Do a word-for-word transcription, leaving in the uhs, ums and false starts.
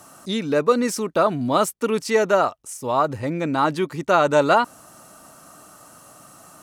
ಈ ಲೆಬನೀಸ್ ಊಟ ಮಸ್ತ್ ರುಚಿ ಅದ ಸ್ವಾದ್ ಹೆಂಗ ನಾಜೂಕ್ ಹಿತಾ ಅದಲಾ.